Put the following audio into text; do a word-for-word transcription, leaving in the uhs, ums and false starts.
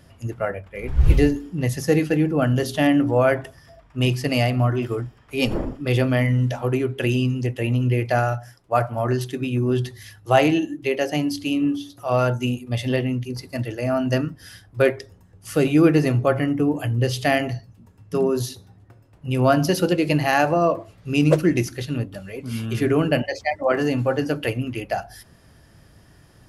in the product, right? It is necessary for you to understand what makes an A I model good. Again, measurement, how do you train the training data, what models to be used. While data science teams or the machine learning teams, you can rely on them, but for you, it is important to understand those nuances so that you can have a meaningful discussion with them, right? Mm. If you don't understand what is the importance of training data,